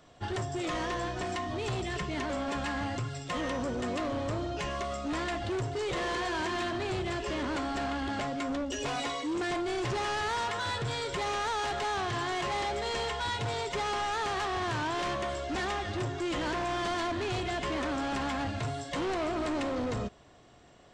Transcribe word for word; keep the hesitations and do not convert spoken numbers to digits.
टुकड़ा मेरा प्यार, हो ना टुकड़ा मेरा प्यार हो। मन जा मन जा बालम मन जा, ना टुकड़ा मेरा प्यार हो।